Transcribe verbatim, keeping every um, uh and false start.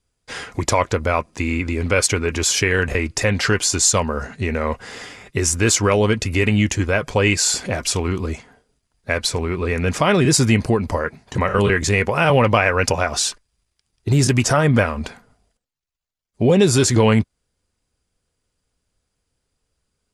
We talked about the the investor that just shared, hey, ten trips this summer, you know. Is this relevant to getting you to that place? Absolutely. Absolutely. And then finally, this is the important part. To my earlier example, I want to buy a rental house. It needs to be time-bound. When is this going